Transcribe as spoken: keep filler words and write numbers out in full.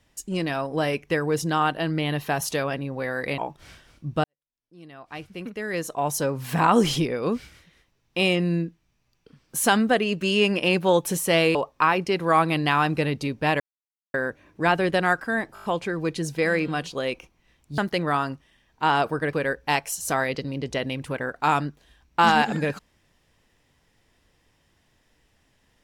you know, like there was not a manifesto anywhere in all. But, you know, I think there is also value in somebody being able to say, oh, I did wrong and now I'm going to do better, rather than our current culture, which is very mm-hmm. much like something wrong. Uh, we're going to Twitter X. Sorry, I didn't mean to dead name Twitter. Um, uh, I'm going to